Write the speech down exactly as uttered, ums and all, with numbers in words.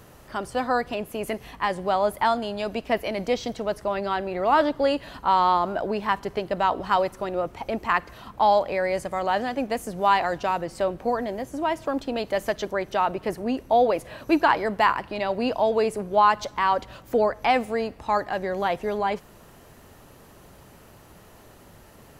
comes to the hurricane season as well as El Nino, because in addition to what's going on meteorologically, um, we have to think about how it's going to impact all areas of our lives. And I think this is why our job is so important, and this is why Storm Team eight does such a great job, because we always, we've got your back. You know, we always watch out for every part of your life. Your life